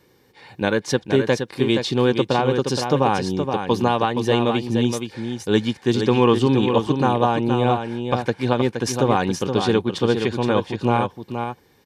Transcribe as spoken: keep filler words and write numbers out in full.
Na recepty, na recepty tak většinou je to právě to cestování, to poznávání zajímavých míst, lidí, kteří tomu rozumí, ochutnávání a pak taky hlavně testování, protože dokud člověk všechno neochutná,